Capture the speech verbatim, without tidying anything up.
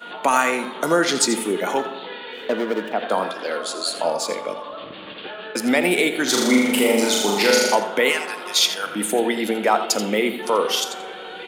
buy emergency food. I hope everybody kept on to theirs, is all I'll say about it. As many acres of wheat in Kansas were just abandoned this year before we even got to May first.